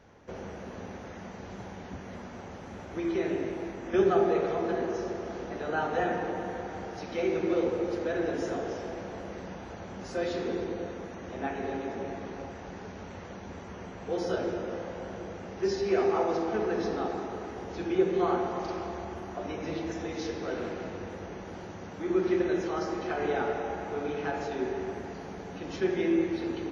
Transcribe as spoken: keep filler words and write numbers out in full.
We can build up their confidence and allow them to gain the will to better themselves, socially and academically. Also, this year I was privileged enough to be a part of the Indigenous Leadership Program. We were given a task to carry out where we had to contribute to